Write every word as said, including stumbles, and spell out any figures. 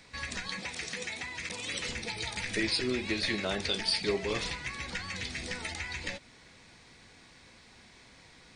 Basically gives you nine times skill buff.